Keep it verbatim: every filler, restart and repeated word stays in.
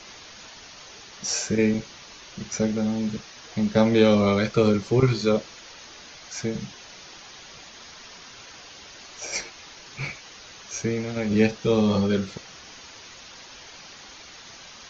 Sí, exactamente. En cambio, estos del full, yo, sí, sí, ¿no? Y estos del full,